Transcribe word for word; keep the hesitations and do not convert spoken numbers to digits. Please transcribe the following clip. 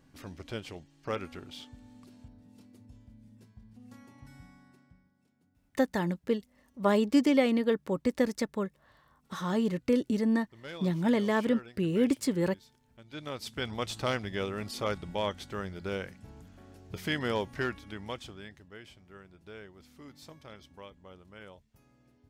from potential predators. തണുപ്പിൽ വൈദ്യുതി ലൈനുകൾ പൊട്ടിത്തെറിച്ചപ്പോൾ ആ ഇരുട്ടിൽ ഇരുന്ന് ഞങ്ങളെല്ലാവരും പേടിച്ചു വിറച്ചു. Did not spend much time together inside the box during the day. The female appeared to do much of the incubation during the day, with food sometimes brought by the male.